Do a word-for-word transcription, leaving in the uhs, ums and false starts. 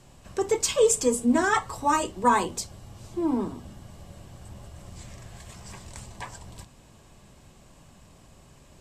but the taste is not quite right. Hmm.